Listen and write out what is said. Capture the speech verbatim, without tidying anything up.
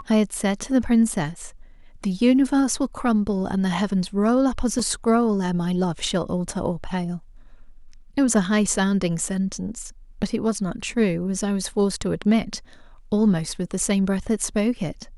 I had said to the princess, "The universe will crumble and the heavens roll up as a scroll ere my love shall alter or pale." It was a high-sounding sentence, but it was not true, as I was forced to admit, almost with the same breath that spoke it.